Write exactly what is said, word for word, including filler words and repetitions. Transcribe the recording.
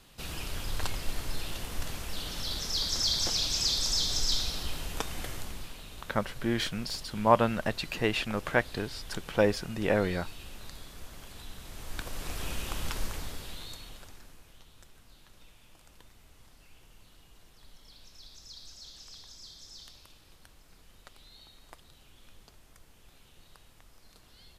Contributions to modern educational practice took place in the area.